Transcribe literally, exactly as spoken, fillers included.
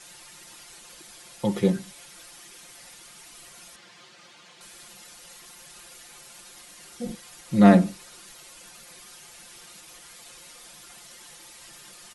Okay. Nein.